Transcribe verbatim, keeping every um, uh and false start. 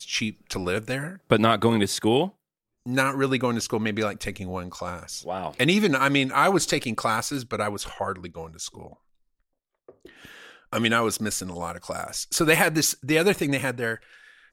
cheap to live there. But not going to school? Not really going to school, maybe like taking one class. Wow. And even, I mean, I was taking classes, but I was hardly going to school. I mean, I was missing a lot of class. So they had this, the other thing they had there,